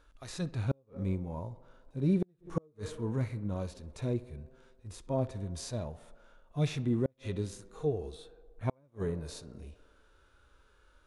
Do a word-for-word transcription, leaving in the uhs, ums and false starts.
I said to Herbert, meanwhile, that even if progress were recognised and taken, in spite of himself, I should be wretched as the cause, however innocently.